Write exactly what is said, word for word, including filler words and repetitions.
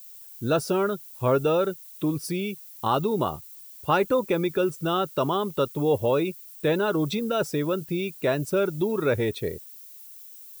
લસણ, હળદર, તુલસી, આદુમાં ફાયટોકેમિકલ્સના તમામ તત્વો હોઈ, તેના રોજિંદા સેવનથી કેન્સર દૂર રહે છે.